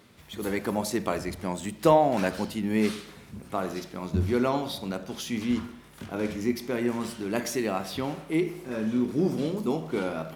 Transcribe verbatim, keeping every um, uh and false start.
Puisqu'on avait commencé par les expériences du temps, on a continué par les expériences de violence, on a poursuivi avec les expériences de l'accélération, et euh, nous rouvrons donc, euh, après